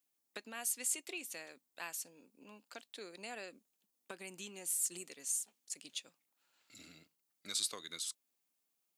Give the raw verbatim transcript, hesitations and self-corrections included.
bet mes visi tryse esam, nu, kartu, nėra pagrindinis lyderis, sakyčiau. Mhm. Nesustokit, nes